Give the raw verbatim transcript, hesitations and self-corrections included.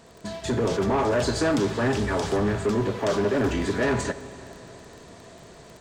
To build the Model S assembly plant in California for the Department of Energy's Advanced